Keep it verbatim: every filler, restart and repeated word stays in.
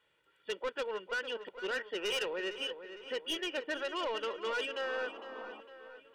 se encuentra con un daño estructural severo, es decir, se tiene que hacer de nuevo, no, no hay una